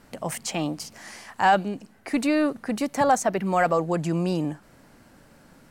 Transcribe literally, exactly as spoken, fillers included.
of change. Um, could you could you tell us a bit more about what you mean